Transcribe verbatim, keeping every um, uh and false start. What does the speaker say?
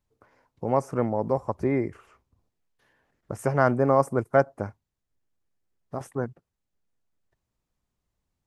في مصر الموضوع خطير. بس احنا عندنا اصل الفتة. اصل